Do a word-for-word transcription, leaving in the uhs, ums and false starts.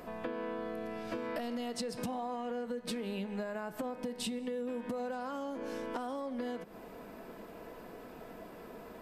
And they're just part of the dream that I thought that you knew, but I'll, I'll never